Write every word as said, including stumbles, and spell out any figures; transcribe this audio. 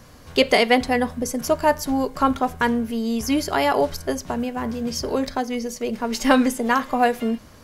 Gebt da eventuell noch ein bisschen Zucker zu. Kommt drauf an, wie süß euer Obst ist. Bei mir waren die nicht so ultra süß, deswegen habe ich da ein bisschen nachgeholfen.